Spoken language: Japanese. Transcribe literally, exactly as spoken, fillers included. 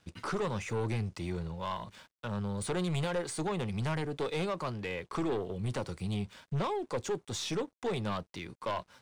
黒の表現っていうのが、あの、それに見慣れる、すごいのに見慣れると映画館で黒を見た時に、なんかちょっと白っぽいなっていうか、